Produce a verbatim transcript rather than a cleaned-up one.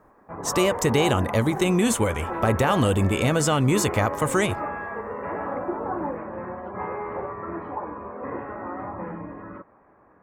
Stay up to date on everything newsworthy by downloading the Amazon Music app for free.